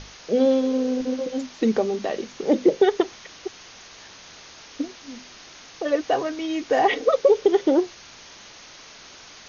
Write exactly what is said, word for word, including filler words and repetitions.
Mm, sin comentarios. Pero está bonita.